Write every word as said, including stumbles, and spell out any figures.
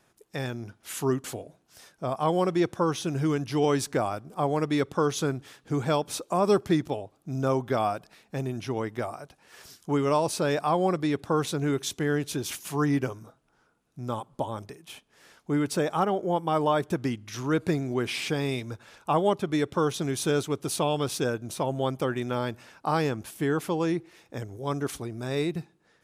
and fruitful. Uh, I want to be a person who enjoys God. I want to be a person who helps other people know God and enjoy God. We would all say, I want to be a person who experiences freedom, not bondage. We would say, I don't want my life to be dripping with shame. I want to be a person who says what the psalmist said in Psalm one thirty-nine, I am fearfully and wonderfully made.